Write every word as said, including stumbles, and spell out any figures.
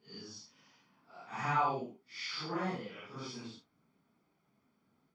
is uh, how shredded a person's